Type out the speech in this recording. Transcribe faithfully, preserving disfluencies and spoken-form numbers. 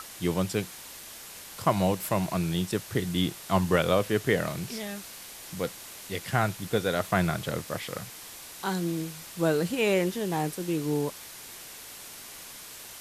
you want to come out from underneath your, the umbrella of your parents. Yeah. But you can't because of that financial pressure. Um, well, here in Trinidad and Tobago,